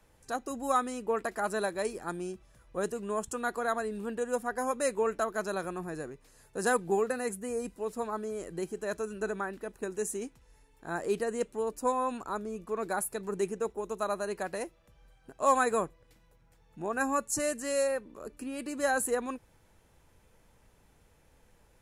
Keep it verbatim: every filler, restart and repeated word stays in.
তা তবু আমি গোল্ডটা কাজে লাগাই, আমি হয়তো নষ্ট না করে আমার ইনভেন্টরিও ফাঁকা হবে, গোল্ডটাও কাজে লাগানো হয়ে যাবে। তো যাই হোক গোল্ডেন এক্স দিয়ে এই প্রথম আমি দেখি, তো এতদিন ধরে মাইনক্রাফট খেলতেছি, এইটা দিয়ে প্রথম আমি কোনো গাছ কাটবো, দেখি তো কত তাড়াতাড়ি কাটে। ও মাই গড, মনে হচ্ছে যে ক্রিয়েটিভে আছে এমন